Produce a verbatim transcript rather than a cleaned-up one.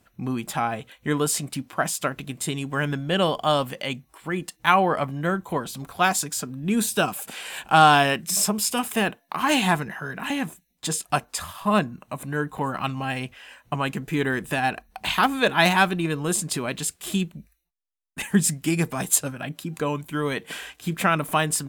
Muay Thai. You're listening to Press Start to Continue. We're in the middle of a great hour of nerdcore, some classics, some new stuff, uh, some stuff that I haven't heard. I have just a ton of nerdcore on my on my computer that half of it I haven't even listened to. I just keep there's gigabytes of it. I keep going through it, keep trying to find some